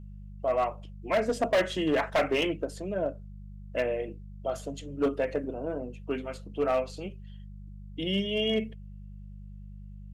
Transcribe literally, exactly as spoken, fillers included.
falar mais dessa parte acadêmica, assim, né? É, bastante biblioteca grande, coisa mais cultural, assim. E